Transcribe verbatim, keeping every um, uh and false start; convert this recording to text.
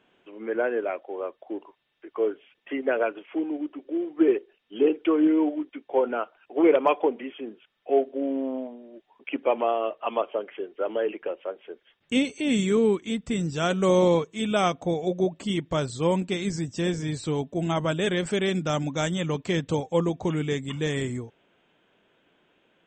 sivumelane lakho kakhulu because thina kasifuni ukuthi kube lento yokuthi khona kube lama conditions okukhipha ama ama sanctions ama illegal sanctions. I-E U ithi njalo ilakho ukukhipha zonke izijeziso kungaba le referendum kanye lokhetho olukhululekileyo.